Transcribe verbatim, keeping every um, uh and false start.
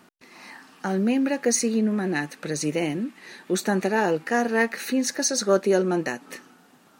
El membre que sigui nomenat president ostentarà el càrrec fins que s'esgoti el mandat.